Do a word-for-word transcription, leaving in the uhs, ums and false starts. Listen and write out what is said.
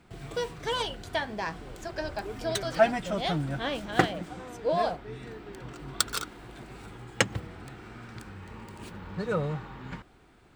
から来たんだ。そっかそっか、京都人ですね。はいはい、すごい。Hello.